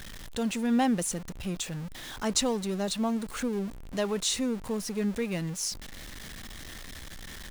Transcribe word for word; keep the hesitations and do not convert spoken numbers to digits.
"Don't you remember," said the patron, "I told you that among the crew there were two Corsican brigands?"